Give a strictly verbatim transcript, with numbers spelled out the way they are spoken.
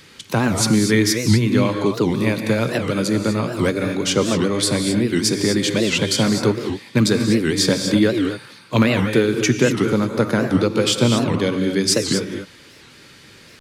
táncművész, négy alkotó nyert el ebben az évben a legrangosabb magyarországi művészeti elismerésnek számító nemzetművészetdíjat, amelyet csütörtökön adtak át Budapesten a Magyar Művészeti